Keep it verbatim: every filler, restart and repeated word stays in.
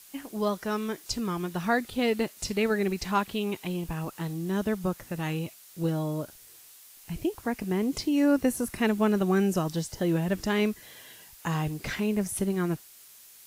Welcome to Mom of the Hard Kid. Today we're going to be talking about another book that I will, I think, recommend to you. This is kind of one of the ones I'll just tell you ahead of time. I'm kind of sitting on the